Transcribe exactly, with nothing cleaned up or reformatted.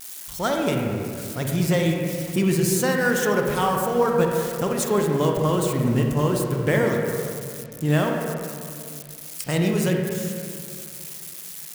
playing. Like he's a, he was a center, sort of power forward, but nobody scores in the low post or in the mid post, but barely, you know? And he was a,